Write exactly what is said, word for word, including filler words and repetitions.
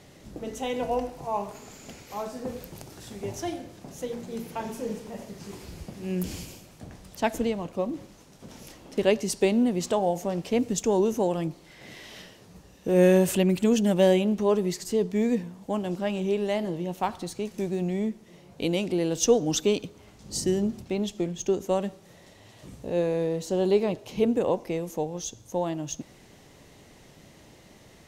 mentale rum og også psykiatri set i fremtidens perspektiv. Mm. Tak fordi jeg måtte komme. Det er rigtig spændende. Vi står overfor en kæmpe stor udfordring. Øh, Flemming Knudsen har været inde på det. Vi skal til at bygge rundt omkring i hele landet. Vi har faktisk ikke bygget nye, en enkelt eller to måske, siden Bindesbøl stod for det. Øh, så der ligger en kæmpe opgave for os, foran os.